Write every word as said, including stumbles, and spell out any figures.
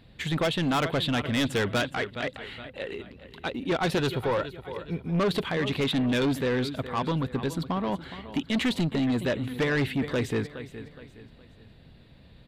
Interesting question. Not a question I can answer, but I, I, I, I, you know, I've said this before. Most of higher education knows there's a problem with the business model. The interesting thing is that very few places